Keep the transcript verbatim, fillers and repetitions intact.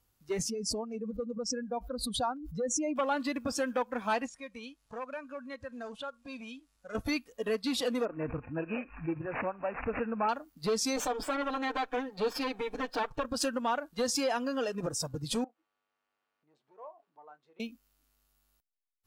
J C I zone ഇരുപത്തൊന്ന് president doctor Sushant, J C I Valanchery president doctor Haris K T, programme coordinator Naushad P V, Rafeeq, Rajeesh എന്നിവർ നേതൃത്വം നൽകി. വിവിധ zone vice പ്രസിഡന്റുമാർ, J C I സംസ്ഥാനതല നേതാക്കൾ, ജെ സി ഐ വിവിധ ചാപ്റ്റർ പ്രസിഡന്റുമാർ, ജെ സി ഐ അംഗങ്ങൾ എന്നിവർ സംബന്ധിച്ചു. News bureau Valanchery.